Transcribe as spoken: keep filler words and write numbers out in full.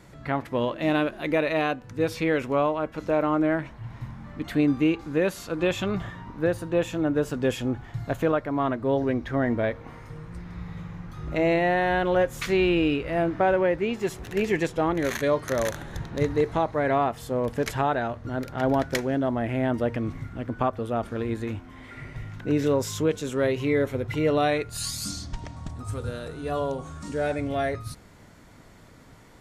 comfortable. And I, I got to add this here as well. I put that on there. Between the this edition, this edition, and this edition, I feel like I'm on a Goldwing touring bike. And let's see. And by the way, these just these are just on your Velcro. They, they pop right off. So if it's hot out and I, I want the wind on my hands, I can I can pop those off really easy. These little switches right here for the P lights and for the yellow driving lights.